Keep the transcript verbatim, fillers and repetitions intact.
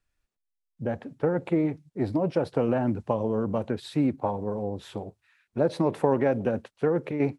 that Turkey is not just a land power, but a sea power also. Let's not forget that Turkey